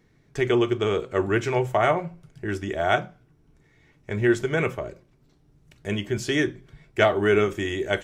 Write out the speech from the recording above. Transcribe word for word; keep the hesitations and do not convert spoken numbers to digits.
take a look at the original file. Here's the add, and here's the minified. And you can see it got rid of the extra